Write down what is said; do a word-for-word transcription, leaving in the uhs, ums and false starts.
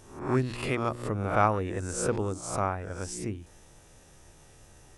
Wind came up from the valley in the sibilant sigh of a sea.